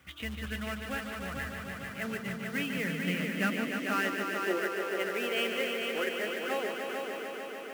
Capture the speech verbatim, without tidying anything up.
To the northwest corner, and within three years they had doubled the size of the fort and renamed it Fort Pensacola.